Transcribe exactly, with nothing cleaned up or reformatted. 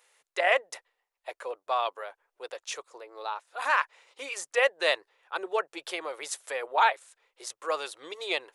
Dead? Echoed Barbara, with a chuckling laugh. Aha! He is dead then, and what became of his fair wife, his brother's minion,